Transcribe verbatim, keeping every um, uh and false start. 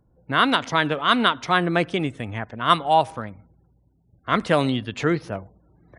Now, I'm not trying to, I'm not trying to make anything happen. I'm offering. I'm telling you the truth, though.